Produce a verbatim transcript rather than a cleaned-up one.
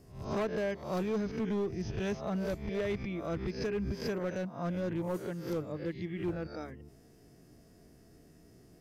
For that, all you have to do is press on the P I P or picture in picture button on your remote control of the T V tuner card.